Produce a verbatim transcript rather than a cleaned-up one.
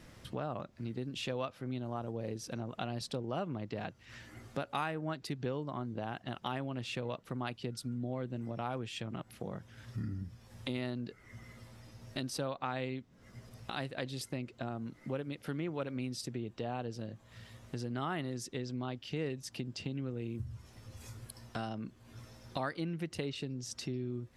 as well, and he didn't show up for me in a lot of ways, and I, and I still love my dad. But I want to build on that, and I want to show up for my kids more than what I was shown up for. Mm. And and so I, I I just think um, what it for me what it means to be a dad as a as a nine is is my kids continually um, are invitations to